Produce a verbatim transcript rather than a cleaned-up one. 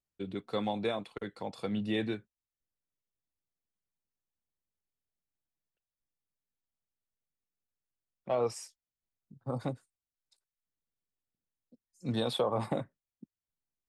de, de commander un truc entre midi et deux. Ah, c- bien sûr.